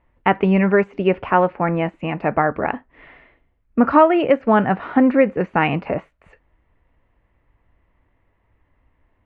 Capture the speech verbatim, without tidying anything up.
at the University of California, Santa Barbara. Macaulay is one of hundreds of scientists